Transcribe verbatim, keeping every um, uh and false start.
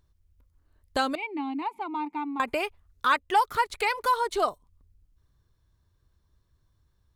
તમે નાના સમારકામ માટે આટલો ખર્ચ કેમ કહો છો?